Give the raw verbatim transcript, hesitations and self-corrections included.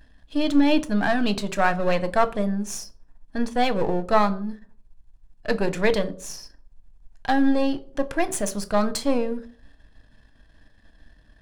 He had made them only to drive away the goblins, and they were all gone. A good riddance. Only the princess was gone too.